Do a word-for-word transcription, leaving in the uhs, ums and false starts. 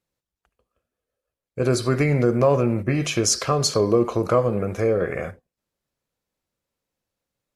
It is within the Northern Beaches Council local government area.